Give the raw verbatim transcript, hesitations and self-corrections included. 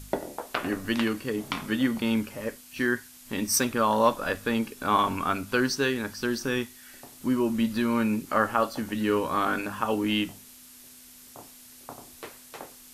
your video video game capture and sync it all up. I think um, on Thursday, next Thursday, we will be doing our how-to video on how we